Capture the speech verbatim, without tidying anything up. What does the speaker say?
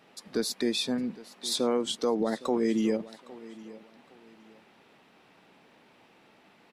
The station serves the Waco area.